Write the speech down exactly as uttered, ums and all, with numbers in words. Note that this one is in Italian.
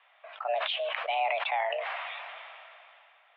come Chief May return.